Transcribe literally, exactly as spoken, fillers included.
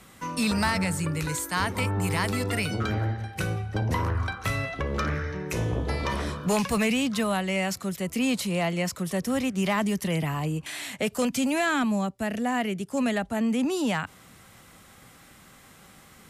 Il magazine dell'estate di Radio tre. Buon pomeriggio alle ascoltatrici e agli ascoltatori di Radio tre Rai. E continuiamo a parlare di come la pandemia